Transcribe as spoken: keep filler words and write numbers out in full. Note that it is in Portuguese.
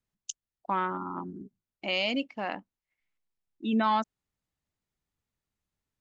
com a Érica. E nossa,